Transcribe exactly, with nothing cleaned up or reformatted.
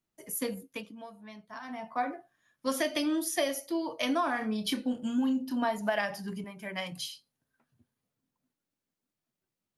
você tem que movimentar, né, a corda, você tem um cesto enorme, tipo, muito mais barato do que na internet.